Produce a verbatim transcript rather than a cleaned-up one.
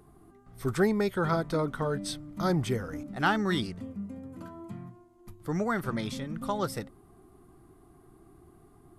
For Dreammaker Hot Dog Carts, I'm Jerry. And I'm Reed. For more information, call us at